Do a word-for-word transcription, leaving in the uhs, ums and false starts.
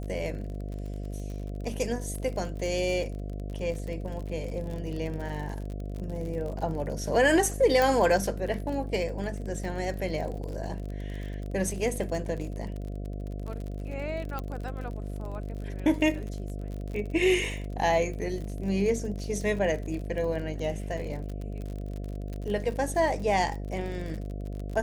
Este, es que no sé si te conté que estoy como que en un dilema medio amoroso. Bueno, no es un dilema amoroso, pero es como que una situación media peleaguda. Pero si quieres te cuento ahorita. ¿Por qué? No, cuéntamelo por favor, que primero quiero el chisme. Ay, el, mi vida es un chisme para ti, pero bueno, ya está bien. Lo que pasa ya, en,